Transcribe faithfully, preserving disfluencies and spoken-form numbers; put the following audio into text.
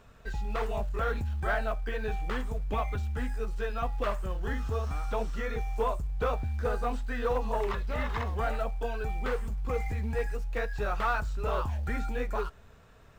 You know I'm flirty, riding up in this wiggle, bumping speakers and I'm puffing reefer. Don't get it fucked up, cause I'm still holding eagle. Run up on this whip, you pussy niggas catch a hot slug. These niggas